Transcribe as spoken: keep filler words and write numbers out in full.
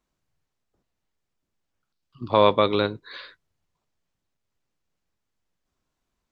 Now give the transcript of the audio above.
ভাবা পাগলা।